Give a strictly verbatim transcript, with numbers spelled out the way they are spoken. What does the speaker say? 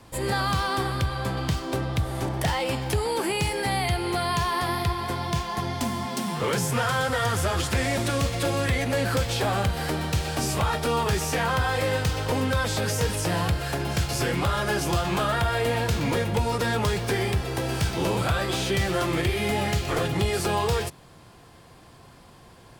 Весна назавжди тут у рідних очах, свато висяє у наших серцях. Зима не зламає, ми будемо йти, Луганщина мріє про дні золоті.